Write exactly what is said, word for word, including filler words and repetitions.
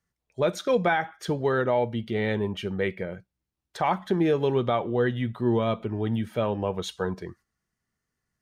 Let's go back to where it all began in Jamaica. Talk to me a little bit about where you grew up and when you fell in love with sprinting.